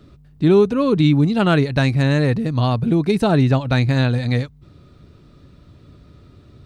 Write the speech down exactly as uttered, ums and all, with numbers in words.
ဒီလိုသူတို့ဒီဝန်ကြီးဌာနတွေအတိုင်ခံရတဲ့တဲမှာဘယ်လိုကိစ္စတွေကြောင့်အတိုင်ခံရလဲငယ်